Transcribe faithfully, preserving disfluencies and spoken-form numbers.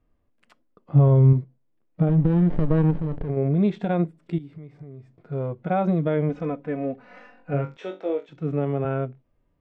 Um, bavíme sa, bavíme sa na tému ministrantských, myslím, prázdnin, bavíme sa na tému, čo to, čo to znamená